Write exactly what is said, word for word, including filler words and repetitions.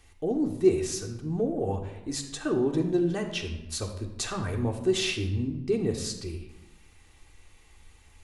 All this and more is told in the legends of the time of the Qin dynasty.